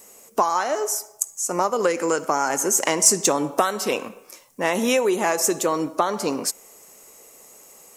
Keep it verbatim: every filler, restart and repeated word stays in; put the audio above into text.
Buyers, some other legal advisors, and Sir John Bunting. Now here we have Sir John Bunting's